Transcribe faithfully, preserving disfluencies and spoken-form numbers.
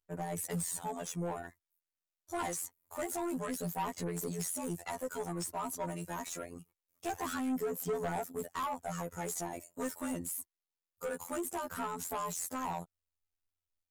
bags, and so much more. Plus, Quince only works with factories that use safe, ethical, and responsible manufacturing. Get the high-end goods you'll love without the high price tag with Quince. Go to quince dot com slash style